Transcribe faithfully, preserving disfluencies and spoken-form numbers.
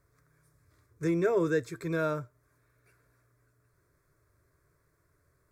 they know that you can uh,